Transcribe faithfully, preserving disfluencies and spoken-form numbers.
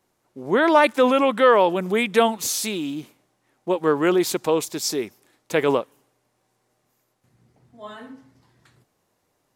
We're like the little girl when we don't see what we're really supposed to see. Take a look. One.